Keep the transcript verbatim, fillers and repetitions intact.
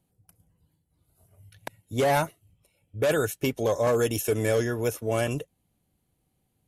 Yeah, better if people are already familiar with one.